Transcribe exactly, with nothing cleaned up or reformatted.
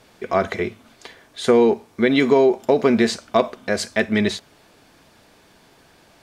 R K. So when you go open this up as administrator,